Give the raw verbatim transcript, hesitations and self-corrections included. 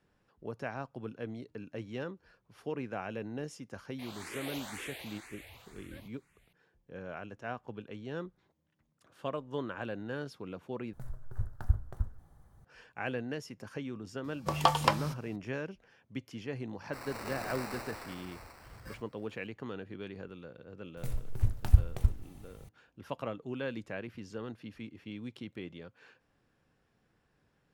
وتعاقب الأيام فرض على الناس تخيل الزمن بشكل على تعاقب الأيام فرض على الناس ولا فرض على الناس تخيل الزمن بشكل نهر جار باتجاه محدد لا عودة فيه. باش ما نطولش عليكم، أنا في بالي هذا ال هذا ال الفقرة الأولى لتعريف الزمن في في في ويكيبيديا.